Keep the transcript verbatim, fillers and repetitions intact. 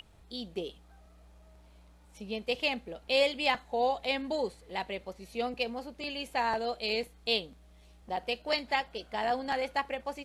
y de. Siguiente ejemplo. Él viajó en bus. La preposición que hemos utilizado es en. Date cuenta que cada una de estas preposiciones